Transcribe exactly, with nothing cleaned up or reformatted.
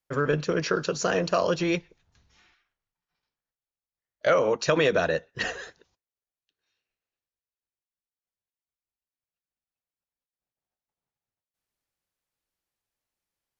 Ever been to a Church of Scientology? Oh, tell me about it.